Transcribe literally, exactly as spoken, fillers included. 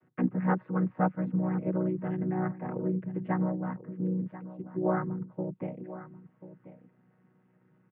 and perhaps one suffers more in Italy than in America, owing to the general lack of means to keep warm on cold days.